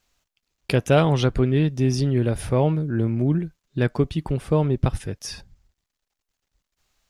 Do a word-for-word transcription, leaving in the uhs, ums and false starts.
Kata en japonais désigne la forme, le moule, la copie conforme et parfaite.